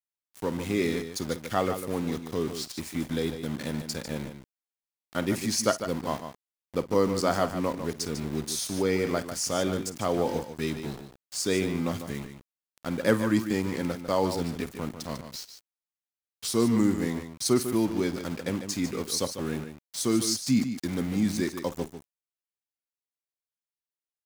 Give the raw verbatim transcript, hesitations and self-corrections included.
from here to the California coast if you laid them end to end. And if you stack them up, the poems I have not written would sway like a silent tower of Babel, saying nothing, and everything in a thousand different tongues. So moving, so filled with and emptied of suffering, so steeped in the music of a